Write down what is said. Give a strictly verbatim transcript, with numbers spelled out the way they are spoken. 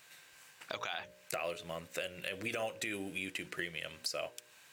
Okay. Dollars a month, and, and we don't do YouTube Premium, so.